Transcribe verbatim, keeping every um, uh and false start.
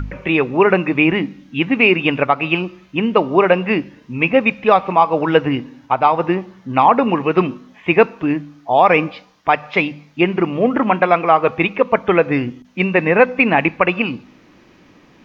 பற்றிய ஊரடங்கு வேறு, இது வேறு என்ற வகையில் இந்த ஊரடங்கு மிக வித்தியாசமாக உள்ளது. அதாவது நாடு முழுவதும் சிகப்பு, ஆரஞ்சு, பச்சை என்று மூன்று மண்டலங்களாக பிரிக்கப்பட்டுள்ளது. இந்த நிறத்தின் அடிப்படையில்